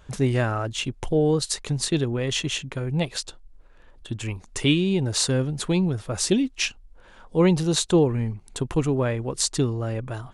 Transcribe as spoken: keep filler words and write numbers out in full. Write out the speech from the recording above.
the yard, she paused to consider where she should go next. To drink tea in the servants' wing with Vassilitch, or into the storeroom to put away what still lay about.